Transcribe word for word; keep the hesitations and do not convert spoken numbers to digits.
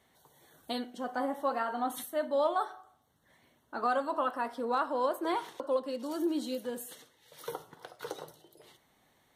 Já tá refogada a nossa cebola. Agora eu vou colocar aqui o arroz, né? Eu coloquei duas medidas